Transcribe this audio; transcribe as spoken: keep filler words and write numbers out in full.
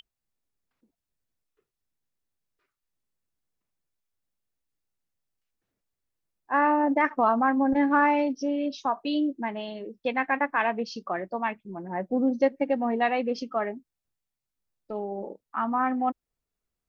আহ দেখো, আমার মনে হয় যে শপিং মানে কেনাকাটা কারা বেশি করে, তোমার কি মনে হয়? পুরুষদের থেকে মহিলারাই বেশি করেন। তো আমার মনে